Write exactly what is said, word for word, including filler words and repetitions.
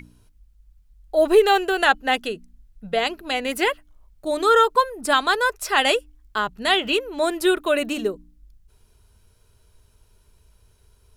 অভিনন্দন আপনাকে, bank manager কোনওরকম জামানত ছাড়াই আপনার ঋণ মঞ্জুর করে দিল।